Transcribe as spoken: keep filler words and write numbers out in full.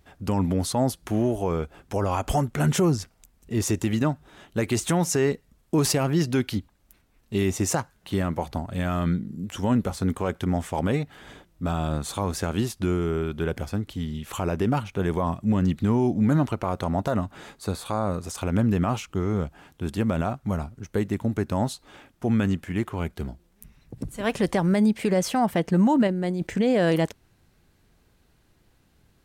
dans le bon sens pour, euh, pour leur apprendre plein de choses. Et c'est évident. La question, c'est au service de qui ? Et c'est ça qui est important. Et un, souvent, une personne correctement formée ben, sera au service de, de la personne qui fera la démarche d'aller voir un, ou un hypno ou même un préparateur mental. Hein. Ça sera, ça sera la même démarche que de se dire, ben là, voilà, je paye des compétences pour me manipuler correctement. C'est vrai que le terme manipulation, en fait, le mot même manipuler, euh, il a